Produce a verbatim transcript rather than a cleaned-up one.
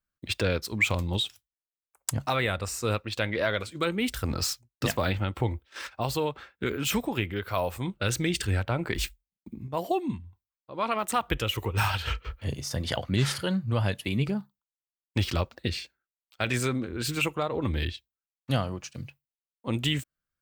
mich da jetzt umschauen muss. Ja. Aber ja, das äh, hat mich dann geärgert, dass überall Milch drin ist. Das ja. war eigentlich mein Punkt. Auch so äh, Schokoriegel kaufen, da ist Milch drin. Ja, danke. Ich, warum? Aber mach doch mal Zartbitterschokolade. Ist da nicht auch Milch drin? Nur halt weniger? Ich glaube nicht. Halt diese, diese Schokolade ohne Milch. Ja, gut, stimmt. Und die